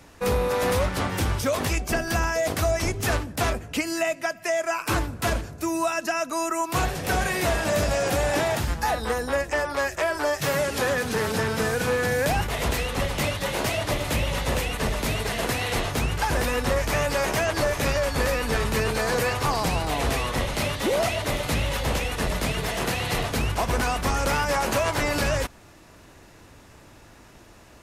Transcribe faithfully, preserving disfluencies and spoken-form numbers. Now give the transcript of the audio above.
जो कि चलाए कोई जंतर, खिलेगा तेरा अंतर, तू आजा गुरु मंतर। ये ले ले रे, ले ले ले ले ले ले ले ले रे, ले ले ले ले ले ले ले रे। अपना पराया जो मिले